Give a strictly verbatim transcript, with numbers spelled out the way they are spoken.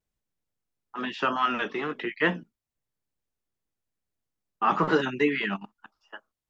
हमेशा मान लेती हूँ, ठीक है। आंखों से अंधी भी हूँ, अच्छा।